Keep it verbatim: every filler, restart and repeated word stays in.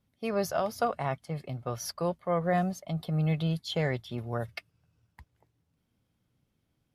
He was also active in both school programs and community charity work.